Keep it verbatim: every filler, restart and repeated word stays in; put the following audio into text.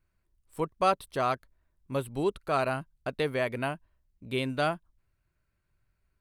footpath ਚਾਕ, ਮਜ਼ਬੂਤ ਕਾਰਾਂ ਅਤੇ ਵੈਗਨਾਂ, ਗੇਂਦਾਂ